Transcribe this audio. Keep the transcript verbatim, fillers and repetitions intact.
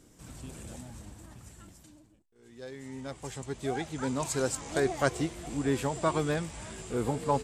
Il y a eu une approche un peu théorique et maintenant c'est l'aspect pratique où les gens par eux-mêmes vont planter.